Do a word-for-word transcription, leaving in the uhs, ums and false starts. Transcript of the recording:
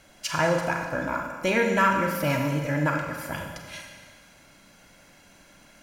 child back or not. They're not your family. They're not your friend.